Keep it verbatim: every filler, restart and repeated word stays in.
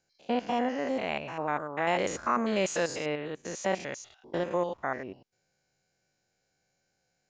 In Canada today, however, red is commonly associated with the centrist Liberal Party.